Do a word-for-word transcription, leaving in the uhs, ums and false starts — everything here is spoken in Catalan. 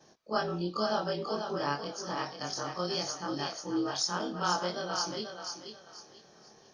Quan Unicode va incorporar aquests caràcters al codi estàndard universal, va haver de decidir.